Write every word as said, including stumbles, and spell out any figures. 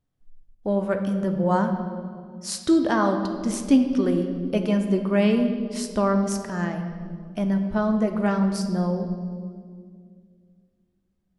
over in the Bois stood out distinctly against the grey storm sky and upon the ground snow.